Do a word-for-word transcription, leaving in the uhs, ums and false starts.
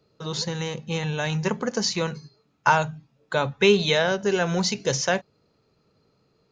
en la interpretación a capella de la música sacra.